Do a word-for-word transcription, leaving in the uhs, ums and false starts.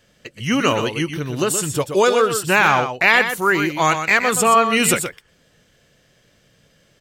You know that you can listen to Oilers Now ad-free on Amazon Music.